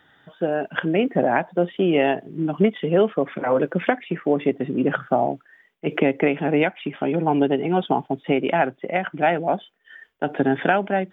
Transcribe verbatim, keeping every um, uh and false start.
Als uh, gemeenteraad, dan zie je nog niet zo heel veel vrouwelijke fractievoorzitters in ieder geval. Ik uh, kreeg een reactie van Jolande den Engelsman van het C D A dat ze erg blij was dat er een vrouw bij